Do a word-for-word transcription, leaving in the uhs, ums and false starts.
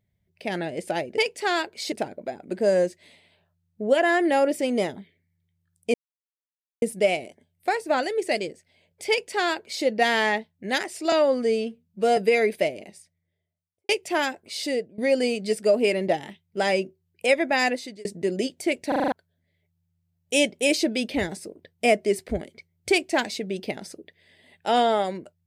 kind of excited. TikTok should talk about, because what I'm noticing now is, is that, first of all, let me say this. TikTok should die, not slowly, but very fast. TikTok should really just go ahead and die. Like, everybody should just delete TikTok. It it should be canceled at this point. TikTok should be canceled. Um,